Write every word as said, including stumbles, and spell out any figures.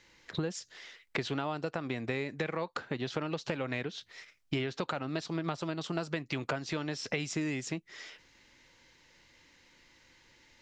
Ruthless, que es una banda también de, de rock. Ellos fueron los teloneros y ellos tocaron más o, me- más o menos unas veintiuna canciones A C/D C.